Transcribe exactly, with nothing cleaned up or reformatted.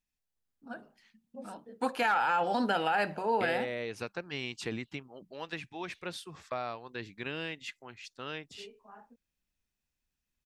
Porque a, a onda lá é boa, é? É, exatamente. Ali tem on- ondas boas para surfar, ondas grandes, constantes.